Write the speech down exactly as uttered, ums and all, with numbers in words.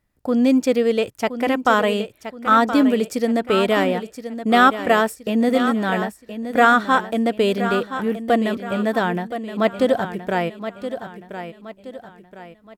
കുന്നിൻചെരുവിലെ ചക്കരപ്പാറയെ ആദ്യം വിളിച്ചിരുന്ന പേരായ നാപ്രാസ് എന്നതിൽ നിന്നാണ് പ്രാഹ എന്ന പേരിന്റെ വ്യുൽപ്പന്നം എന്നതാണ് മറ്റൊരു അഭിപ്രായം. മറ്റൊരു അഭിപ്രായം. മറ്റൊരു അഭിപ്രായം.